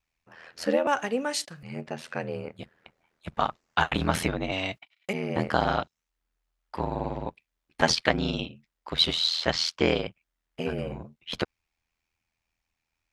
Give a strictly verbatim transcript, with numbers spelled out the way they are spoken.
それはありましたね、確かに。ややっぱありますよね。ええ。なんか、こう、確かに、こう出社して、ええ。あの、人